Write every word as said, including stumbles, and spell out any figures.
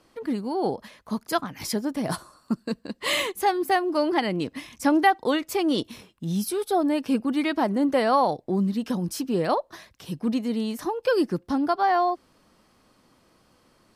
그리고 걱정 안 하셔도 돼요. 삼삼공 하나님, 정답 올챙이. 이 주 전에 개구리를 봤는데요. 오늘이 경칩이에요? 개구리들이 성격이 급한가 봐요.